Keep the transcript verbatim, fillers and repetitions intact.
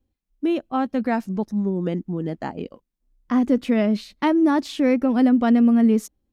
may autograph book moment muna tayo. Ate Trish, I'm not sure kung alam pa ng mga list